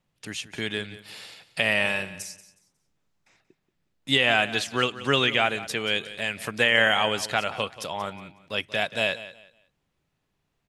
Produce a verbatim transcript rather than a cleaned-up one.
through Shippuden, and yeah, just really really got into it. And from there, I was kind of hooked on like that that